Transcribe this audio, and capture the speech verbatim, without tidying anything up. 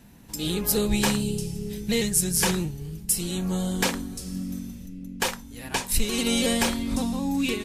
Nibzowi nezuzu tima yarapfiriye. Oh yeah.